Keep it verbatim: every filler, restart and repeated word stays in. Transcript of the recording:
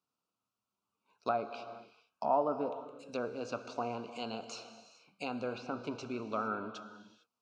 Like, all of it, there is a plan in it, and there's something to be learned